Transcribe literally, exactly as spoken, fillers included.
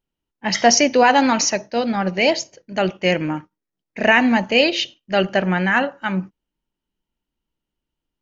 Està situada en el sector nord-est del terme, ran mateix del termenal amb